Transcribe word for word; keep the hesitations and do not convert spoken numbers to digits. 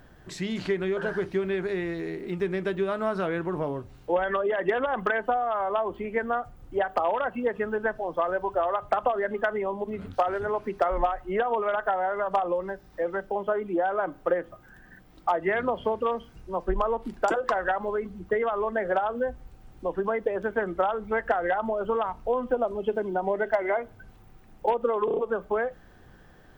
Oxígeno y otras cuestiones. Eh, intendente, ayúdanos a saber, por favor. Bueno, y ayer la empresa La Oxígena, y hasta ahora sigue siendo irresponsable, porque ahora está todavía mi camión municipal en el hospital, va a ir a volver a cargar los balones, es responsabilidad de la empresa. Ayer nosotros nos fuimos al hospital, cargamos veintiséis balones grandes, nos fuimos a I P S Central, recargamos, eso a las once de la noche terminamos de recargar, otro grupo se fue